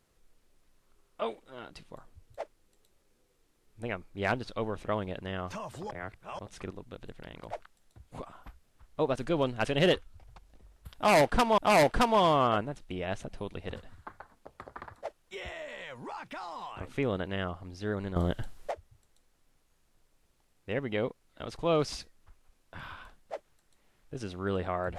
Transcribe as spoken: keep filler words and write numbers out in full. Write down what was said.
Oh, uh, too far. I think I'm, yeah, I'm just overthrowing it now. There. Let's get a little bit of a different angle. Oh, that's a good one. That's gonna hit it. Oh, come on. Oh, come on. That's B S. I totally hit it. Yeah, rock on. I'm feeling it now. I'm zeroing in on it. There we go. That was close. This is really hard.